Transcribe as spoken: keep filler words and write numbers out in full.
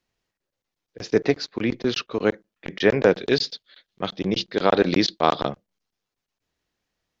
Dass der Text politisch korrekt gegendert ist, macht ihn nicht gerade lesbarer.